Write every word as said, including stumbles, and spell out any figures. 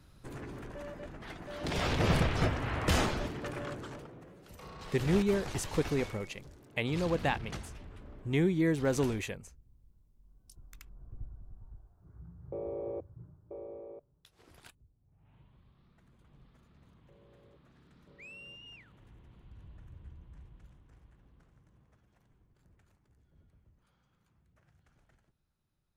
The new year is quickly approaching, and you know what that means. New Year's resolutions.